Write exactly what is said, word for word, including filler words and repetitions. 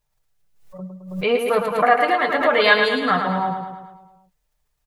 Y fue prácticamente por ella misma, como